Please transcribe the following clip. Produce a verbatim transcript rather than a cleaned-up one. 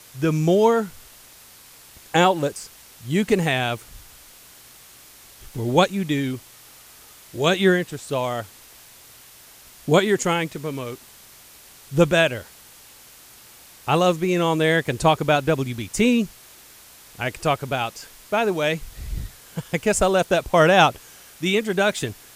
the more outlets you can have for what you do, what your interests are, what you're trying to promote, the better. I love being on there. I can talk about W B T. I can talk about, by the way, I guess I left that part out, the introduction.